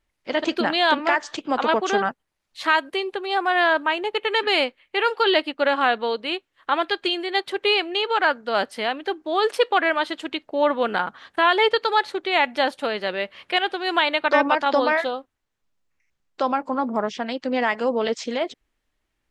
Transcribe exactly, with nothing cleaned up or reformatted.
এটা তা ঠিক না, তুমি তুমি আমার কাজ ঠিক মতো আমার পুরো করছো না। সাত দিন তুমি আমার আহ, মাইনে কেটে নেবে? এরম করলে কি করে হয় বৌদি? আমার তো তিন দিনের ছুটি এমনিই বরাদ্দ আছে, আমি তো বলছি পরের মাসে ছুটি করব না। তাহলেই তো তোমার ছুটি অ্যাডজাস্ট হয়ে যাবে। কেন তুমি মাইনে কাটার তোমার কথা তোমার বলছো? তোমার কোনো ভরসা নেই। তুমি এর আগেও বলেছিলে